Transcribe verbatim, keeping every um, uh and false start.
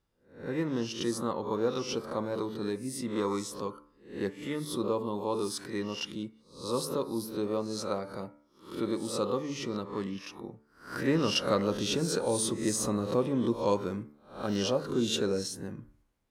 Jeden mężczyzna opowiadał przed kamerą telewizji Białystok, jak pijąc cudowną wodę z krynoczki, został uzdrowiony z raka, który usadowił się na policzku. Krynoczka dla tysięcy osób jest sanatorium duchowym, a nierzadko i cielesnym.